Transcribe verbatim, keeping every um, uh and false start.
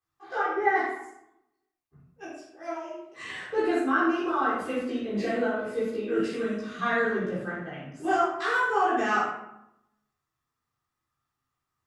Yes, that's right. Because my Meemaw at fifty and J-Lo at fifty are two entirely different things. Well, I thought about